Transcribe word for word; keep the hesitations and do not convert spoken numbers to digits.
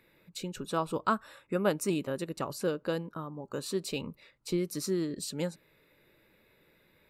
清楚知道说啊，原本自己的这个角色跟、呃、某个事情其实只是什么样